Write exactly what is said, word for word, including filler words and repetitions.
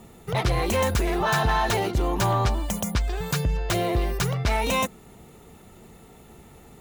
ẹ̀dẹ̀ yé pé wá lálejò mọ́.